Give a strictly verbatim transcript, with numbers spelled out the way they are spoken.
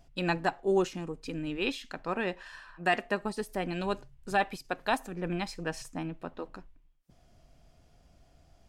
иногда очень рутинные вещи, которые дарят такое состояние. Ну вот запись подкастов для меня всегда состояние потока.